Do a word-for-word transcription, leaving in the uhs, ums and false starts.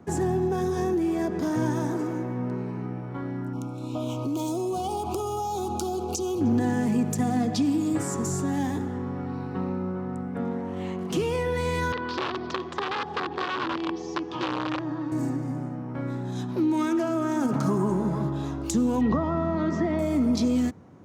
na uwepo wako tunahitaji sasa. Kilio chetu tafadhali sikia, mwanga wako tuongoze njia.